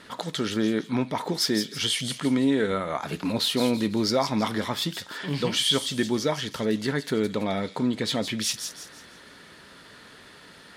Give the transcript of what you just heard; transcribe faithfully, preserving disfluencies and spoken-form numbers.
Par contre, je vais, mon parcours, c'est, je suis diplômé euh, avec mention des Beaux-Arts en art graphique. Mmh. Donc, je suis sorti des Beaux-Arts, j'ai travaillé direct dans la communication et la publicité.